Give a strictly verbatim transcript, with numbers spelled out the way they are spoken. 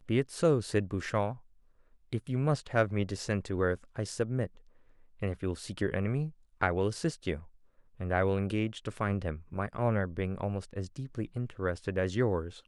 "Be it so," said Beauchamp. "If you must have me descend to earth, I submit, and if you will seek your enemy, I will assist you, and I will engage to find him, my honor being almost as deeply interested as yours."